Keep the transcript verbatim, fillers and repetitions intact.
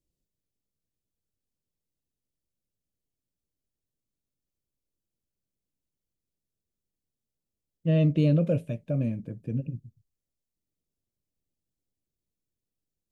Entiendo perfectamente. Entiendo.